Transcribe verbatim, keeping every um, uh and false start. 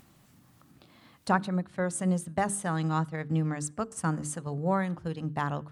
Doctor McPherson is the best-selling author of numerous books on the Civil War, including Battle